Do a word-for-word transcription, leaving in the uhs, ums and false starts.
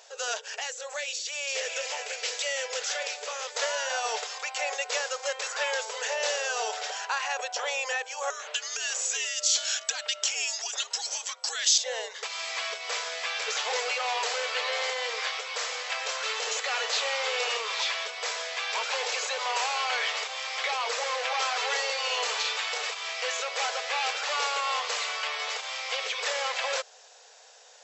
The as the race year, the moment began when Trayvon fell. We came together, lift his parents from hell. I have a dream, have you heard the message? Doctor King wouldn't approve of aggression. This world we all living in, it's gotta change. My focus in my heart, got worldwide range. It's about to pop off. If you down for